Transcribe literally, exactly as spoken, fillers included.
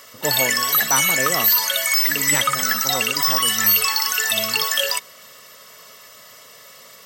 Cô hồn nó đã bám vào đấy rồi, mình nhặt là, là cô hồn nó đi theo về nhà. Đấy.